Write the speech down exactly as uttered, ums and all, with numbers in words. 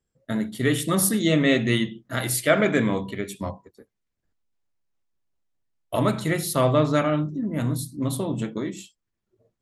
Yani kireç nasıl yemeğe değil? Ha, iskemlede mi o kireç muhabbeti? Ama kireç sağlığa zararlı değil mi ya? Nasıl, nasıl olacak o iş?